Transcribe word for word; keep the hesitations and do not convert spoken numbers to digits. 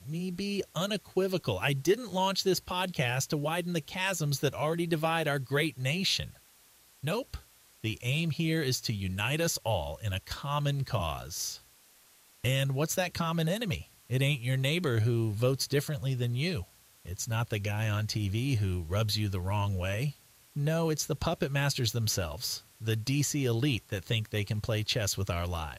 me be unequivocal. I didn't launch this podcast to widen the chasms that already divide our great nation. Nope. The aim here is to unite us all in a common cause. And what's that common enemy? It ain't your neighbor who votes differently than you. It's not the guy on T V who rubs you the wrong way. No, it's the puppet masters themselves, the D C elite that think they can play chess with our lives.